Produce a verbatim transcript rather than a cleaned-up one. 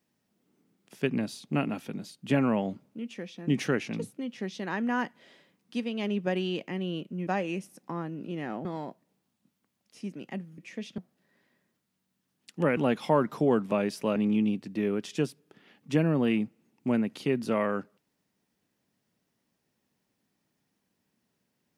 fitness, not not fitness, general nutrition. Nutrition. Just nutrition. I'm not giving anybody any advice on, you know, excuse me, nutritional. Right, like hardcore advice, letting you need to do. It's just generally when the kids are